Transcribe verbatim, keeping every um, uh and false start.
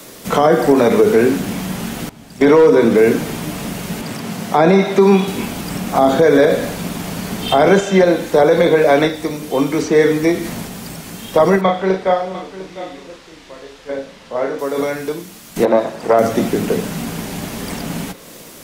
காழ்ப்புணர்வுகள், விரோதங்கள் அனைத்தும் அகல அரசியல் தலைமைகள் அனைத்தும் ஒன்று சேர்ந்து தமிழ் மக்களுக்கான மக்களுக்கான படைக்க பாடுபட வேண்டும் என பிரார்த்திக்கின்றேன்.